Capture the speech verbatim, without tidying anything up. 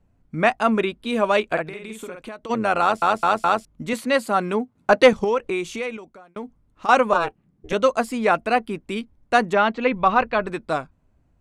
ਮੈਂ ਅਮਰੀਕੀ ਹਵਾਈ ਅੱਡੇ ਦੀ ਸੁਰੱਖਿਆ ਤੋਂ ਨਾਰਾਜ਼ ਸਾਂ ਜਿਸ ਨੇ ਸਾਨੂੰ ਅਤੇ ਹੋਰ ਏਸ਼ੀਆਈ ਲੋਕਾਂ ਨੂੰ ਹਰ ਵਾਰ ਜਦੋਂ ਅਸੀਂ ਯਾਤਰਾ ਕੀਤੀ ਤਾਂ ਜਾਂਚ ਲਈ ਬਾਹਰ ਕੱਢ ਦਿੱਤਾ।